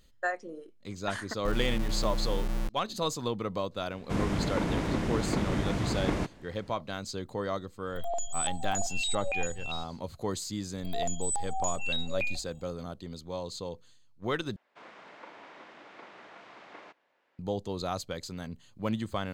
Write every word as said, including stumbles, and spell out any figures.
Exactly. Exactly. So we're laying in yourself. So why don't you tell us a little bit about that and, and where we started there? Because of course, you know, like you said, you're a hip hop dancer, choreographer, uh, and dance instructor. Yes. Um, of course, seasoned in both hip hop and, like you said, Bharatanatyam as well. So where did the both those aspects, and then when did you find